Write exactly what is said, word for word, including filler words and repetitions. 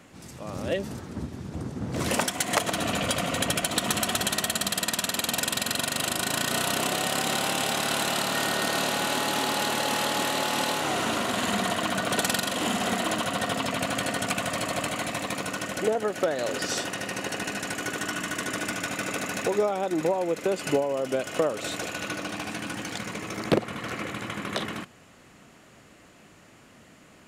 Five. Never fails. We'll go ahead and blow with this blower bit first.